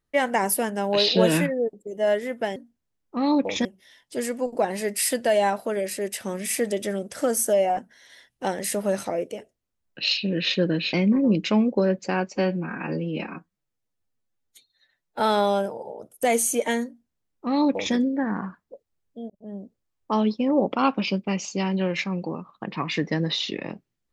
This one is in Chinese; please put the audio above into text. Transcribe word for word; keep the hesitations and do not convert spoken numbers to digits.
这样打算的。我我是是觉得日本哦，真就是不管是吃的呀，或者是城市的这种特色呀，嗯，是会好一点。是是的是。哎，那你中国的家在哪里呀？嗯，我在西安，哦，我们真的啊。嗯嗯。哦，因为我爸爸是在西安，就是上过很长时间的学。